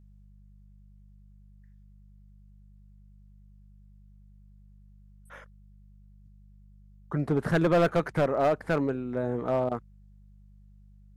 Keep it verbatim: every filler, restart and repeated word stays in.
كنت بتخلي بالك اكتر اه اكتر من ال- اه